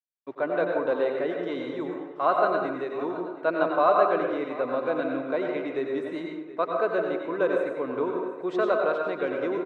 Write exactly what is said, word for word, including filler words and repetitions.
ಕಂಡ ಕೂಡಲೇ ಕೈಕೇಯಿಯು ಆಸನದಿಂದೆದ್ದು ತನ್ನ ಪಾದಗಳಿಗೇರಿದ ಮಗನನ್ನು ಕೈ ಹಿಡಿದೆ ಬಿಸಿ ಪಕ್ಕದಲ್ಲಿ ಕುಳ್ಳರಿಸಿಕೊಂಡು ಕುಶಲ ಪ್ರಶ್ನೆಗಳಿಗೆ